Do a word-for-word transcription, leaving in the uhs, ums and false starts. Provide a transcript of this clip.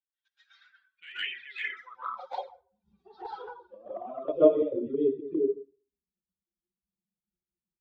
I'll tell you, three, two.